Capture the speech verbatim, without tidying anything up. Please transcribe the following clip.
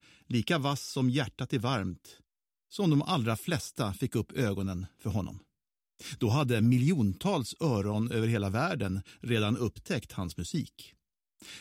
lika vass som hjärtat är varmt, som de allra flesta fick upp ögonen för honom. Då hade miljontals öron över hela världen redan upptäckt hans musik.